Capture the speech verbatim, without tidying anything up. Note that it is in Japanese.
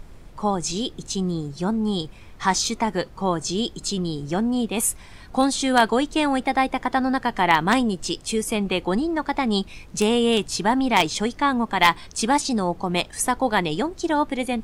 コージーいちにーよんに、ハッシュタグコージーいちにーよんにです。今週はご意見をいただいた方の中から毎日抽選でごにんの方に ジェーエー 千葉みらいしょいかんごから千葉市のお米ふさこがねよんキロをプレゼント